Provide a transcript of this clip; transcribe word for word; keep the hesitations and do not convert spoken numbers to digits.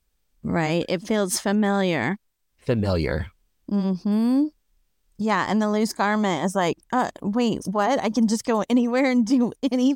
Right. It feels familiar. Familiar. Mm-hmm. Yeah. And the loose garment is like, uh, wait, what? I can just go anywhere and do anything?